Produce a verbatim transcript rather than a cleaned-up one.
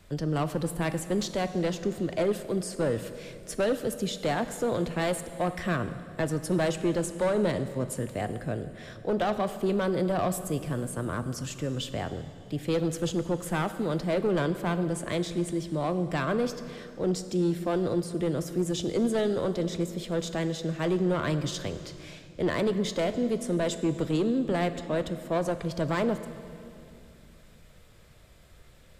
Und im Laufe des Tages Windstärken der Stufen elf und zwölf. zwölf ist die stärkste und heißt Orkan, also zum Beispiel, dass Bäume entwurzelt werden können. Und auch auf Fehmarn in der Ostsee kann es am Abend so stürmisch werden. Die Fähren zwischen Cuxhaven und Helgoland fahren bis einschließlich morgen gar nicht und die von und zu den ostfriesischen Inseln und den schleswig-holsteinischen Halligen nur eingeschränkt. In einigen Städten, wie zum Beispiel Bremen, bleibt heute vorsorglich der Weihnachts